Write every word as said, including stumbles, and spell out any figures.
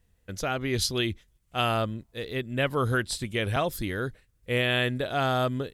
It's obviously um, it never hurts to get healthier. And, um,